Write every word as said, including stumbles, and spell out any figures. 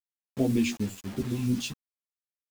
on beş gün sürdü. Bunun için